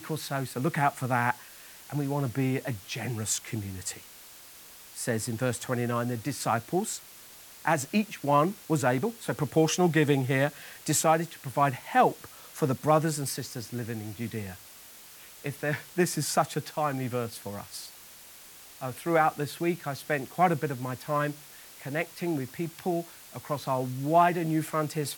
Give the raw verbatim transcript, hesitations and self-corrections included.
or so, so look out for that. And we want to be a generous community. It says in verse twenty-nine, the disciples, as each one was able, so proportional giving here, decided to provide help for the brothers and sisters living in Judea. If this is such a timely verse for us. Uh, throughout this week, I spent quite a bit of my time connecting with people across our wider New Frontiers